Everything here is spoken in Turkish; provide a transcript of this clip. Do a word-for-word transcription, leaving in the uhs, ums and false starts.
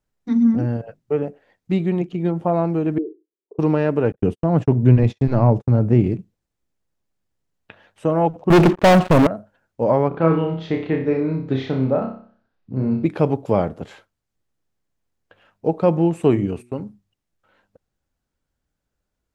Hı hı. Eee, böyle bir gün iki gün falan böyle bir kurumaya bırakıyorsun ama çok güneşin altına değil. Sonra o kuruduktan sonra o avokadonun çekirdeğinin dışında hmm, bir kabuk vardır. O kabuğu soyuyorsun.